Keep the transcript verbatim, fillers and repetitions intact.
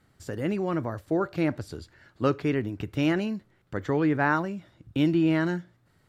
at any one of our four campuses located in Kittanning, Petrolia Valley, Indiana,